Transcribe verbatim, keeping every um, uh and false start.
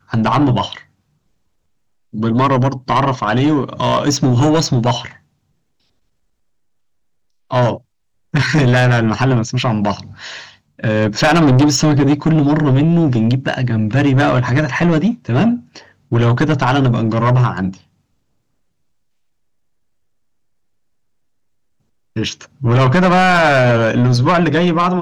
عند عم بحر. بالمرة برضه اتعرف عليه و... اه اسمه هو اسمه بحر. اه. لا لا، المحل ما اسموش عم بحر. آه فعلا بنجيب السمكة دي كل مرة منه، بنجيب بقى جمبري بقى والحاجات الحلوة دي، تمام. ولو كده تعالى نبقى نجربها عندي. قشطة. ولو كده بقى الأسبوع اللي جاي بعد ما